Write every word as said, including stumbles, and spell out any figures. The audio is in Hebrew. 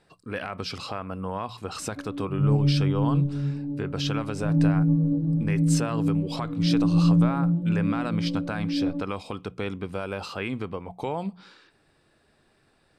לאבא שלך המנוח והחזקת אותו ללא רישיון, ובשלב הזה אתה נעצר ומורחק משטח החווה למעלה משנתיים שאתה לא יכול לטפל בבעלי החיים ובמקום.